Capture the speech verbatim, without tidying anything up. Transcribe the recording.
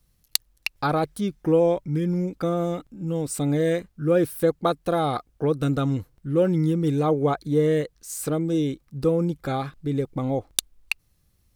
Arati klo menu kan no sange lo efe kpatra klo dandamu lo niye me la wa ye sra me don nika bele kpango.